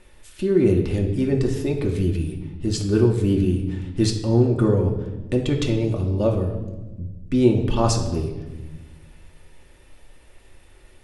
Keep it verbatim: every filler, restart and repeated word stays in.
Infuriated him even to think of Vivi, his little Vivi, his own girl, entertaining a lover, being possibly